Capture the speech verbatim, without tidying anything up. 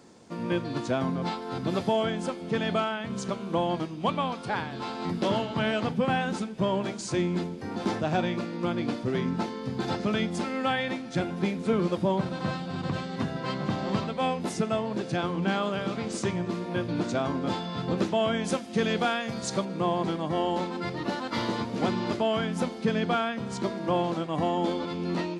In the town of, when the boys of Killybanks come roaming one more time over the pleasant rolling sea, the herring running free, fleets riding gently through the foam. When the boats are loaded down, now they'll be singing in the town of, when the boys of Killybanks come roaming home. When the boys of Killybanks come roaming home.